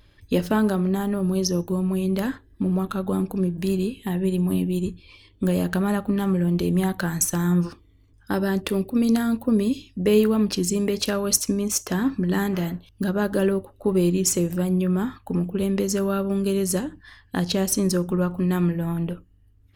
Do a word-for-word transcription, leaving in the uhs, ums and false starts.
Yafanga munaana omwezi ogw'omwenda mu mwaka gwa nkumi bbiri abiri mu ebiri nga yakamala ku Namulondo emyaka nsanvu. Abantu nkumi na nkumi beeyiwa mu kizimbe kya Westminster mu London nga baagala okukuba eriiso evvannyuma ku mukulembeze wa Bungereza akyasinze okulwa ku Namulondo.